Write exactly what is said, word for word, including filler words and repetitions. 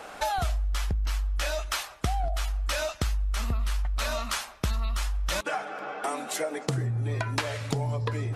I'm tryna crit neck on her bitch.